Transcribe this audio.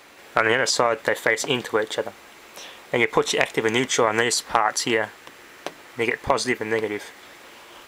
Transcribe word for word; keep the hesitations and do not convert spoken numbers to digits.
On the other side they face into each other. And you put your active and neutral on these parts here. You get positive and negative.